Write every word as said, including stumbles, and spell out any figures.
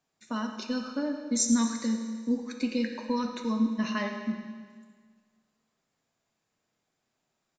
Pfarrkirche ist noch der wuchtige Chorturm erhalten.